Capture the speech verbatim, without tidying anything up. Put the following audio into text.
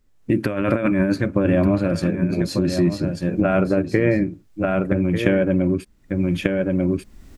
Y todas las reuniones que podríamos hacer, ¿no? Sí, sí, sí. La verdad que, la verdad que muy chévere, me gusta, que muy chévere, me gusta.